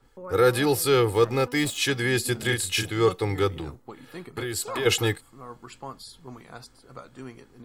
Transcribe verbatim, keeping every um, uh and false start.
Родился в тысяча двести тридцать четвёртом году. Приспешник